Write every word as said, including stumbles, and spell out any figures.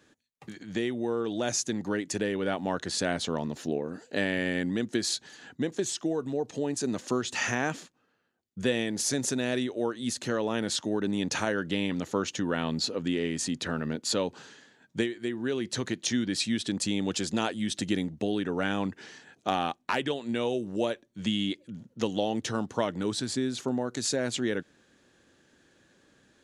they were less than great today without Marcus Sasser on the floor. And Memphis Memphis scored more points in the first half than Cincinnati or East Carolina scored in the entire game, the first two rounds of the A A C tournament. So they they really took it to this Houston team, which is not used to getting bullied around. Uh, I don't know what the the long-term prognosis is for Marcus Sasser. He had a